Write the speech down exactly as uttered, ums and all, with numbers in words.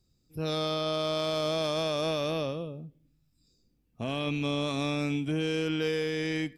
हम अंधले